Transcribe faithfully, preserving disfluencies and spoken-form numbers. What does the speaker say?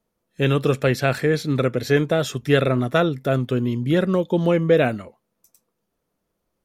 En otros paisajes representa su tierra natal tanto en invierno como en verano.